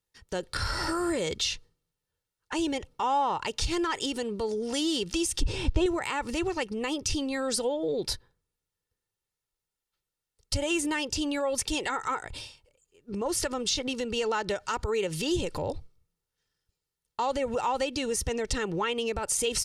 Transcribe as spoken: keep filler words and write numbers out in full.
the courage. I am in awe. I cannot even believe these. They were they were like nineteen years old. Today's nineteen-year-olds can't. Are, are most of them shouldn't even be allowed to operate a vehicle. All they all they do is spend their time whining about safe